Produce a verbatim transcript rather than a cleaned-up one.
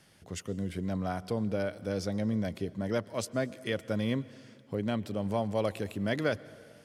okoskodni, úgyhogy nem látom, de, de ez engem mindenképp meglep. Azt megérteném, hogy nem tudom, van valaki, aki megvett